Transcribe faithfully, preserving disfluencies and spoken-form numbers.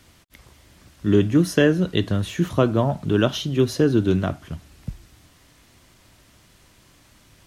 Le diocèse est un suffragant de l'archidiocèse de Naples.